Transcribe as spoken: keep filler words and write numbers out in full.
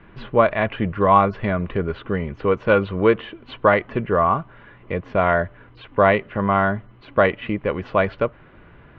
what actually draws him to the screen. So it says which sprite to draw. It's our sprite from our sprite sheet that we sliced up.